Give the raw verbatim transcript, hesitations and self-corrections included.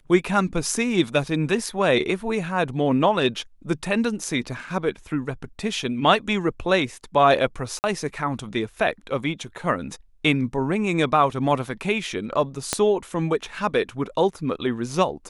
We can perceive that in this way, if we had more knowledge, the tendency to habit through repetition might be replaced by a precise account of the effect of each occurrence in bringing about a modification of the sort from which habit would ultimately result.